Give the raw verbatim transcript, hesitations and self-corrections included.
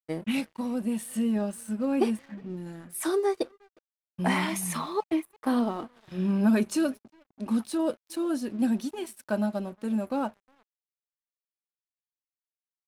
え。結構ですよ。すごいえ、ですね。そんなにうええ、そん。うですか。うん、なんか一応、ごちょう長寿なんかギネスかなんか載ってるのが